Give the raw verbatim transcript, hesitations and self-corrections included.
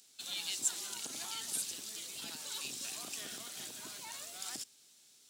It's instant feedback.